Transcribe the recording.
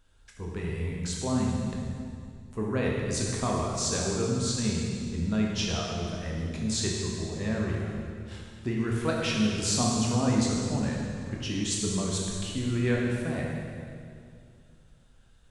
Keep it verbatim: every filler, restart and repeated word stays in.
For being explained. For red is a colour seldom seen in nature of any considerable area. The reflection of the sun's rays upon it produced the most peculiar effect.